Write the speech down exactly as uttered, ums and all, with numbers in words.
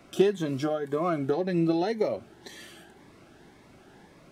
kids enjoy doing, building the Lego.